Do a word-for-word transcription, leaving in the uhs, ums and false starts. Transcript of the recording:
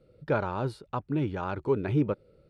کا راز اپنے یار کو نہیں بتا